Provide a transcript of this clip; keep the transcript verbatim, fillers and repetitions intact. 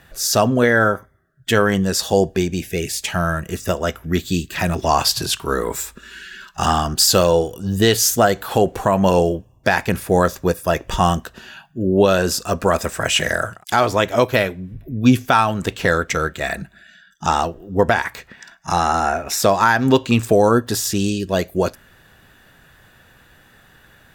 somewhere during this whole babyface turn, it felt like Ricky kind of lost his groove. Um, so this like whole promo back and forth with like Punk was a breath of fresh air. I was like, okay, we found the character again. Uh, we're back. Uh, so I'm looking forward to see like what